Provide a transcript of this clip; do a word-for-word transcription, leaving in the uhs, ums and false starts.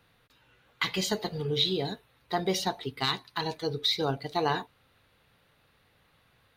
Aquesta tecnologia també s'ha aplicat a la traducció al català.